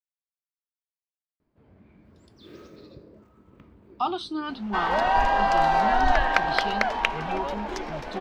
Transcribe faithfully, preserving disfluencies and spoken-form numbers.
Alle sneontemoarn komt de besjen de boeken